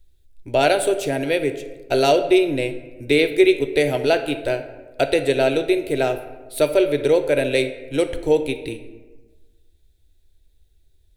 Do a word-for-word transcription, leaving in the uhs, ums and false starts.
ਬਾਰਾਂ ਸੌ ਛਿਆਨਵੇਂ ਵਿੱਚ ਅਲਾਉਦੀਨ ਨੇ ਦੇਵਗਿਰੀ ਉੱਤੇ ਹਮਲਾ ਕੀਤਾ ਅਤੇ ਜਲਾਲੂਦੀਨ ਖਿਲਾਫ਼ ਸਫ਼ਲ ਵਿਦਰੋਹ ਕਰਨ ਲਈ ਲੁੱਟ ਖੋਹ ਕੀਤੀ।